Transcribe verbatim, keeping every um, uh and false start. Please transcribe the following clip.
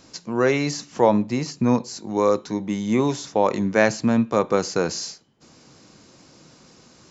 raised from these notes were to be used for investment purposes.